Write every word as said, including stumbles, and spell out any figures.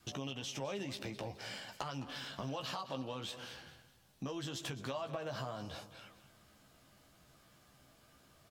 was going to destroy these people. And, and what happened was Moses took God by the hand,